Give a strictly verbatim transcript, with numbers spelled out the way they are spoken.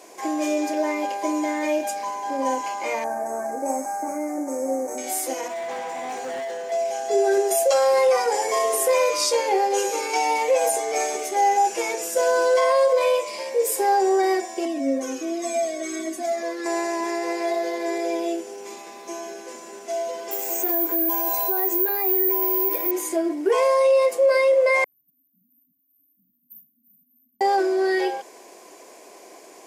Cleaned like the night, look out on the family side. One smile and said, surely there is no token so lovely and so happy, lovely as I. So great was my lead and so brilliant my man.